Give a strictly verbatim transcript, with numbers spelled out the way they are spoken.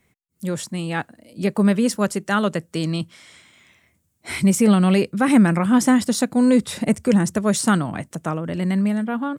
Just niin, ja, ja kun me viisi vuotta sitten aloitettiin, niin, niin silloin oli vähemmän rahaa säästössä kuin nyt. Että kyllähän sitä voisi sanoa, että taloudellinen mielenrauha on